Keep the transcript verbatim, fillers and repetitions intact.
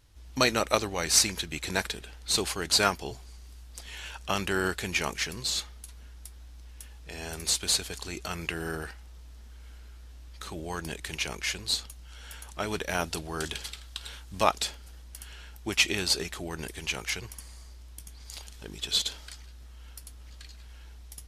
might not otherwise seem to be connected. So for example, under conjunctions, and specifically under coordinate conjunctions, I would add the word but, which is a coordinate conjunction. Let me just